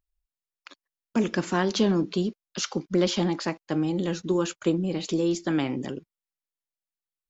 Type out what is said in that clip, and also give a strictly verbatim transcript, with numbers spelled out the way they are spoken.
Pel que fa al genotip, es compleixen exactament les dues primeres lleis de Mendel.